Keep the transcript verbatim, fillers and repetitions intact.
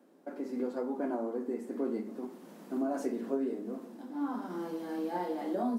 Que si los hago ganadores de este proyecto, no me van a seguir jodiendo. Ay, ay, ay, Alonso.